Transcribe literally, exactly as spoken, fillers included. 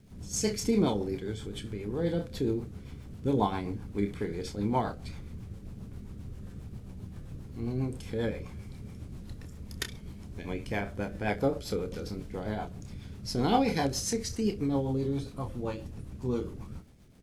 sixty milliliters, which would be right up to the line we previously marked. Okay. Then we cap that back up so it doesn't dry out. So now we have sixty milliliters of white glue.